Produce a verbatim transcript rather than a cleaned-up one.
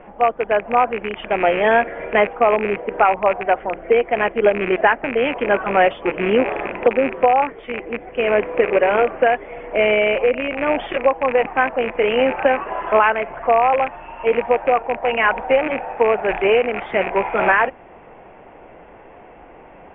Por volta das nove e vinte da manhã, na Escola Municipal Rosa da Fonseca, na Vila Militar, também aqui na Zona Oeste do Rio, sob um forte esquema de segurança. É, ele não chegou a conversar com a imprensa lá na escola, ele votou acompanhado pela esposa dele, Michele Bolsonaro.